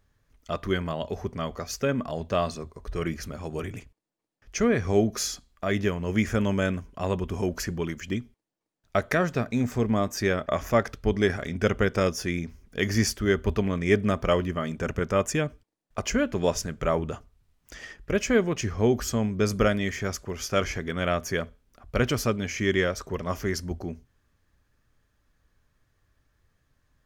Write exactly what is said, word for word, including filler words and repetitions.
A tu je malá ochutnávka z tém a otázok, o ktorých sme hovorili. Čo je hoax a ide o nový fenomén, alebo tu hoaxy boli vždy? A každá informácia a fakt podlieha interpretácii, existuje potom len jedna pravdivá interpretácia? A čo je to vlastne pravda? Prečo je voči hoaxom bezbrannejšia skôr staršia generácia? A prečo sa dnes šíria skôr na Facebooku?